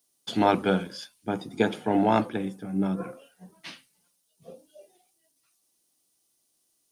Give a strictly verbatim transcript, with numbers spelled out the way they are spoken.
Small bugs, but it gets from one place to another.